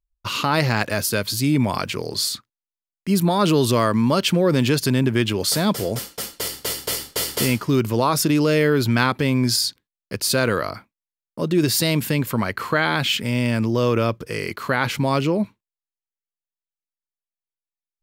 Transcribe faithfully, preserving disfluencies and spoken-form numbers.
hi-hat S F Z modules. These modules are much more than just an individual sample. They include velocity layers, mappings, et cetera. I'll do the same thing for my crash and load up a crash module.